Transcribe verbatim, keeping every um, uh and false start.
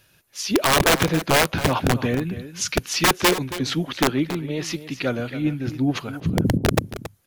Sie arbeitete dort nach Modellen, skizzierte und besuchte regelmäßig die Galerien des Louvre.